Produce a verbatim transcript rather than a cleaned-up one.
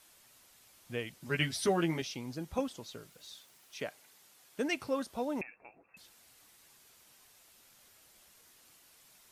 They reduced sorting machines and postal service. Check. Then they closed polling.